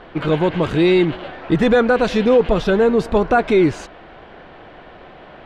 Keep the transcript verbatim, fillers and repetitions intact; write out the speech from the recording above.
קרבות מכריעים. איתי בעמדת השידור פרשננו ספורטקיס.